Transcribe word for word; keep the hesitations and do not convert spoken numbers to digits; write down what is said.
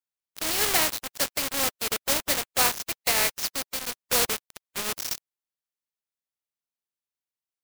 Can you imagine something more beautiful than a plastic bag scooping with floating minerals?